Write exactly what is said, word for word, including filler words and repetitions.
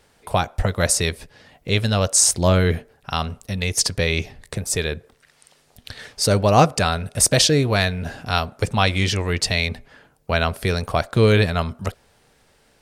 quite progressive. Even though it's slow, um, it needs to be considered. So what I've done, especially when uh, with my usual routine, when I'm feeling quite good and I'm